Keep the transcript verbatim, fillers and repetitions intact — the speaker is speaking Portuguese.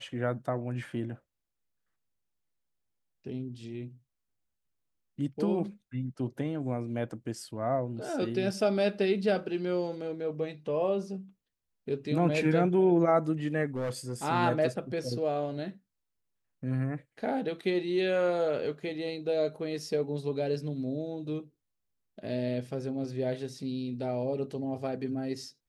Acho que já tá bom de filho. Entendi. E tu, Pô, e tu tem algumas metas pessoal? Não é, eu tenho sei. essa meta aí de abrir meu, meu, meu banho tosa. Eu tenho Não, meta. tirando o lado de negócios, assim, Ah, metas meta pessoais. pessoal, né? Uhum. Cara, eu queria, eu queria ainda conhecer alguns lugares no mundo, é, fazer umas viagens assim da hora. Eu tô numa vibe mais